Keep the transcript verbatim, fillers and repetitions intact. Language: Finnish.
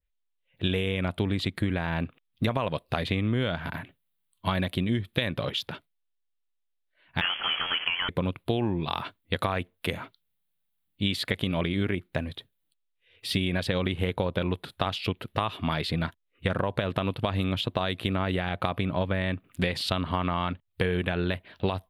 Leena tulisi kylään ja valvottaisiin myöhään, ainakin yhteentoista. Äiti oli leiponut pullaa ja kaikkea. Iskäkin oli yrittänyt. Siinä se oli hekotellut tassut tahmaisina ja ropeltanut vahingossa taikinaa jääkaapin oveen, vessan hanaan, pöydälle, lattialle